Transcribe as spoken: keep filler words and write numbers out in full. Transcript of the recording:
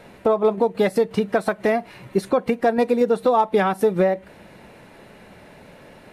Problem को कैसे ठीक कर सकते हैं। इसको ठीक करने के लिए दोस्तों आप यहाँ से बैक